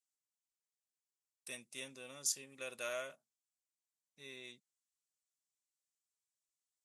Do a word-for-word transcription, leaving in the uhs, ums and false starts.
Te entiendo, ¿no? Sí, la verdad, eh,